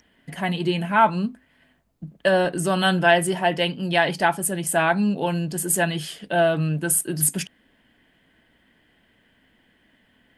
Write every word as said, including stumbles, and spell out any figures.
keine Ideen haben, äh, sondern weil sie halt denken, ja, ich darf es ja nicht sagen und das ist ja nicht, ähm, das, das